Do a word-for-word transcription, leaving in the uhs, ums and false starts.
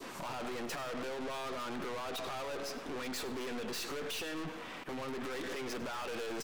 I'll have the entire build log on Garage Pilot. Links will be in the description. And one of the great things about it is